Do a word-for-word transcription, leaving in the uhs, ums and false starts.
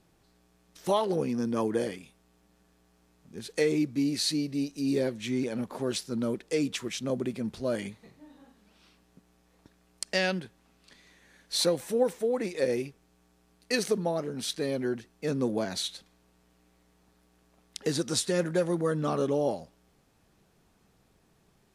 following the note A. There's A, B, C, D, E, F, G, and of course the note H, which nobody can play. And so four forty A is the modern standard in the West. Is it the standard everywhere? Not at all.